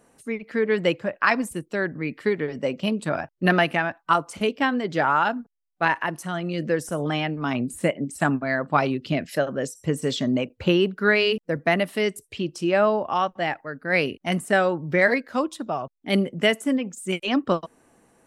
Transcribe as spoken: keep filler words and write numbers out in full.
recruiter. They could, I was the third recruiter they came to us. And I'm like, I'll take on the job, but I'm telling you, there's a landmine sitting somewhere of why you can't fill this position. They paid great. Their benefits, P T O, all that were great. And so very coachable. And that's an example